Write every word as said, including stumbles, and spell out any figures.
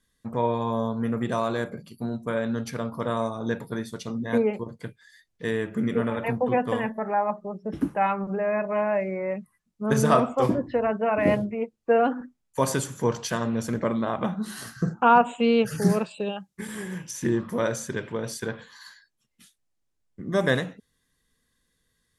un po' meno virale perché comunque non c'era ancora l'epoca dei social Sì, network e quindi sì, non era con all'epoca se ne tutto... parlava forse su Tumblr e non, non so se Esatto, c'era già Reddit. forse su four chan se ne parlava. Ah sì, forse. Sì, può essere, può essere. Va bene,